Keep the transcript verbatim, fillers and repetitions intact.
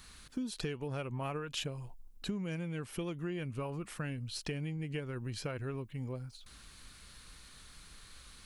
This table had a moderate show. Two men in their filigree and velvet frames standing together beside her looking-glass.